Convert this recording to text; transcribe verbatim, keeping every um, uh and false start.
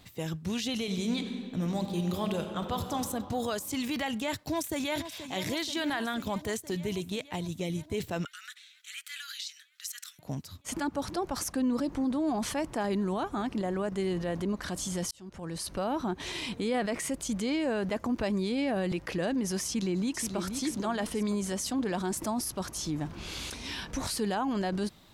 faire bouger les lignes. Un moment qui a une grande importance pour Sylvie Dalguerre, conseillère régionale hein, Grand Est, déléguée à l'égalité femmes-hommes. C'est important parce que nous répondons en fait à une loi, hein, la loi de la démocratisation pour le sport, et avec cette idée euh, d'accompagner euh, les clubs, mais aussi les ligues sportives dans la féminisation de leur instance sportive. Pour cela, on a besoin